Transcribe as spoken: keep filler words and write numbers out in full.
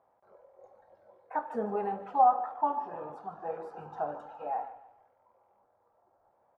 Captain William Clark Hodges was those interred here.